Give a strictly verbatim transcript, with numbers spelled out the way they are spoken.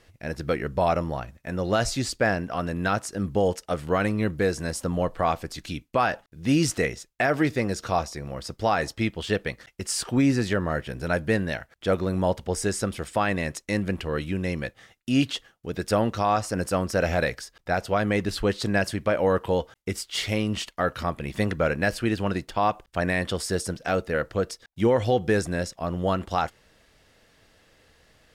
and it's about your bottom line. And the less you spend on the nuts and bolts of running your business, the more profits you keep. But these days, everything is costing more. Supplies, people, shipping. It squeezes your margins. And I've been there, juggling multiple systems for finance, inventory, you name it, each with its own costs and its own set of headaches. That's why I made the switch to NetSuite by Oracle. It's changed our company. Think about it. NetSuite is one of the top financial systems out there. It puts your whole business on one platform.